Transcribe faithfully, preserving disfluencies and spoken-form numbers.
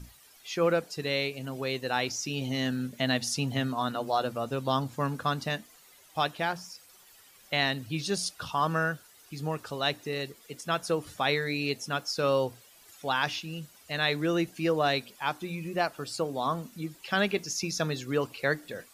showed up today in a way that I see him, and I've seen him on a lot of other long form content podcasts. And he's just calmer. He's more collected. It's not so fiery. It's not so flashy. And I really feel like after you do that for so long, you kind of get to see some of his real character.